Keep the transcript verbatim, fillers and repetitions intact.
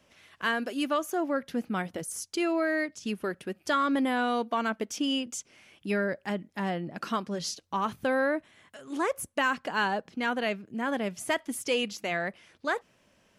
Um, but you've also worked with Martha Stewart. You've worked with Domino, Bon Appetit. You're a, an accomplished author. Let's back up now that I've now that I've set the stage there. Let's